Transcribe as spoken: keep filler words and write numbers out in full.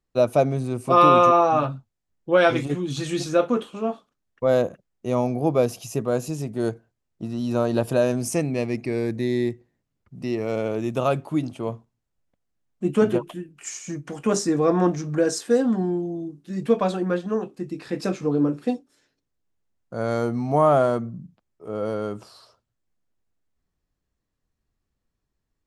La fameuse photo où tu Ah, ouais, avec vois. tout Jésus et ses apôtres, genre. Ouais, et en gros, bah, ce qui s'est passé, c'est que il, il a, il a fait la même scène, mais avec euh, des, des, euh, des drag queens, tu vois. Et toi, te- Littéralement. te- tu- pour toi, c'est vraiment du blasphème ou... Et toi, par exemple, imaginons que tu étais chrétien, tu l'aurais mal pris. Euh, moi, euh, euh, pff,